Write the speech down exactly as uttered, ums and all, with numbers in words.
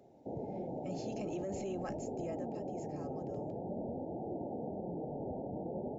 And he can even say what's the other party's car model.